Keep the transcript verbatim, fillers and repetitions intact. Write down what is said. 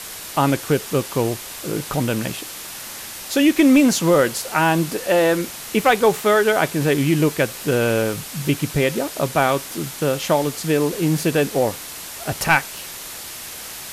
unequivocal uh, condemnation. So you can mince words, and um, if I go further, I can say you look at the Wikipedia about the Charlottesville incident or attack.